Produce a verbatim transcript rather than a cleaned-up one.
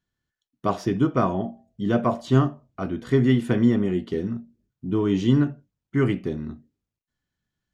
Par ses deux parents, il appartient à de très vieilles familles américaines, d'origine puritaine.